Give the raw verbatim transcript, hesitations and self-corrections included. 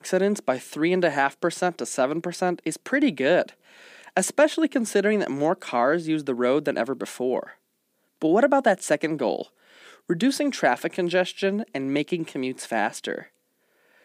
accidents by three point five percent to seven percent is pretty good, especially considering that more cars use the road than ever before. But what about that second goal? Reducing traffic congestion and making commutes faster.